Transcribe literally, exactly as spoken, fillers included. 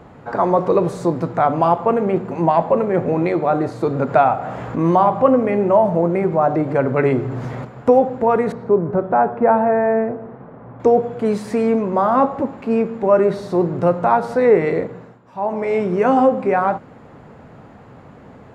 का मतलब शुद्धता, मापन में मापन में होने वाली शुद्धता, मापन में न होने वाली गड़बड़ी। तो परिशुद्धता क्या है? तो किसी माप की परिशुद्धता से हमें यह ज्ञात